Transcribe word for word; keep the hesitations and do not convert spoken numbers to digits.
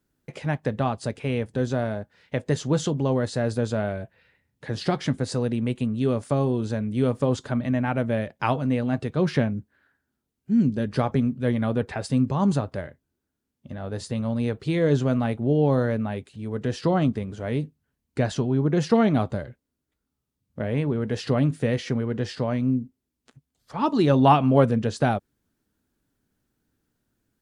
connect the dots. Like, hey, if there's a, if this whistleblower says there's a construction facility making U F Os and U F Os come in and out of it out in the Atlantic Ocean, hmm, they're dropping, they're, you know, they're testing bombs out there. You know, this thing only appears when like war and like you were destroying things, right? Guess what we were destroying out there, right? We were destroying fish and we were destroying probably a lot more than just that.